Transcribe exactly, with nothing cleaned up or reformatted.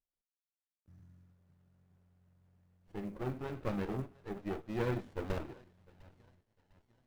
Se encuentra en Camerún, Etiopía y Somalia.